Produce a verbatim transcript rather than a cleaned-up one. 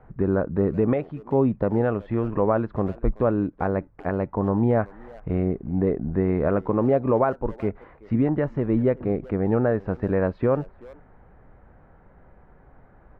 de, la, de, de México y también a los C E Os globales con respecto al, a, la, a la economía eh, de, de a la economía global, porque si bien ya se veía que, que venía una desaceleración,